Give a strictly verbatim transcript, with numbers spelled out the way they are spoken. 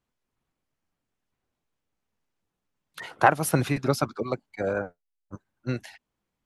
أنت عارف أصلًا إن في دراسة بتقول لك إمم.